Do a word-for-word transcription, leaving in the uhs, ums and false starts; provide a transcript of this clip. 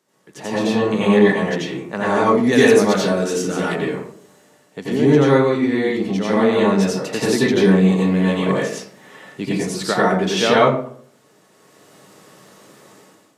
attention and your energy. And I hope you get as much out of this as I do. If you enjoy what you hear, you can join me on this artistic journey in many ways. You can subscribe to the show,